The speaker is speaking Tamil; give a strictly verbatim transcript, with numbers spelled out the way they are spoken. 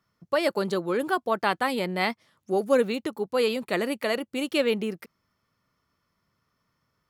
குப்பைய கொஞ்சம் ஒழுங்கா போட்டா தான் என்ன, ஒவ்வொரு வீட்டு குப்பையையும் கிளறி கிளறி பிரிக்க வேண்டி இருக்கு.